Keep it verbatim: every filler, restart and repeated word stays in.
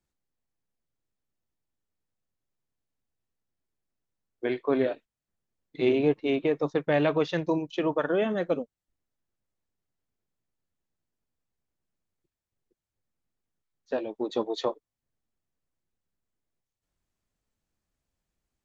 बिल्कुल यार। ठीक है ठीक है, तो फिर पहला क्वेश्चन तुम शुरू कर रहे हो या मैं करूँ? चलो पूछो पूछो।